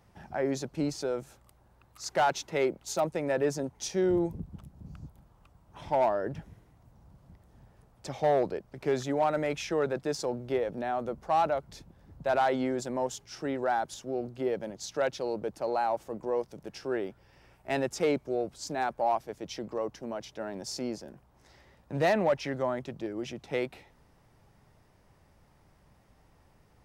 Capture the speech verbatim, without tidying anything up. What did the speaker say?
I use a piece of Scotch tape, something that isn't too hard to hold it, because you want to make sure that this will give. Now the product that I use in most tree wraps will give and it stretch a little bit to allow for growth of the tree. And the tape will snap off if it should grow too much during the season. And then what you're going to do is you take